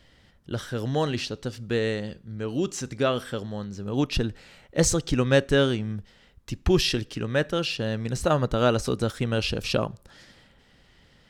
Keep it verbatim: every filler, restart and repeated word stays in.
לחרמון להשתתף במרוץ אתגר חרמון. זה מרוץ של עשרה קילומטר עם טיפוס של קילומטר, שמן הסתם המטרה לעשות את זה הכי מהר שאפשר.